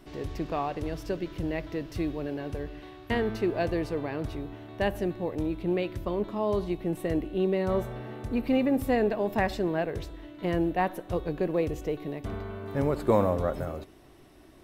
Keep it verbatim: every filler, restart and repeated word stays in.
to God, and you'll still be connected to one another and to others around you. That's important. You can make phone calls, you can send emails, you can even send old-fashioned letters, and that's a good way to stay connected. And what's going on right now?